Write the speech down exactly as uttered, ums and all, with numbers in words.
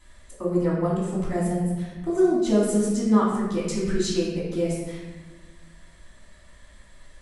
With your wonderful presents, the little Josephs did not forget to appreciate the gifts